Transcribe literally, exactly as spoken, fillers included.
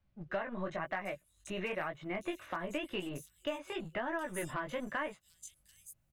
गर्म हो जाता है कि वे राजनीतिक फायदे के लिए कैसे डर और विभाजन का